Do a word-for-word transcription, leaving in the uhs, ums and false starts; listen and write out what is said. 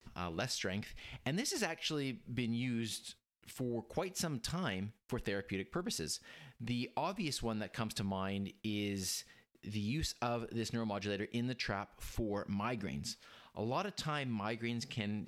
uh, less strength. And this has actually been used for quite some time for therapeutic purposes. The obvious one that comes to mind is the use of this neuromodulator in the trap for migraines. A lot of time, migraines can